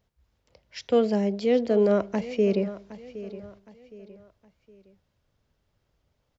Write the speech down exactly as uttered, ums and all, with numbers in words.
что за одежда на афере